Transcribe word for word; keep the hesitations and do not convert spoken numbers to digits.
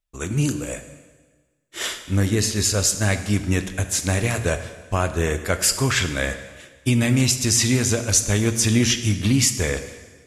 Лемиле. Но если сосна гибнет от снаряда, падая как скошенная, и на месте среза остается лишь иглистая,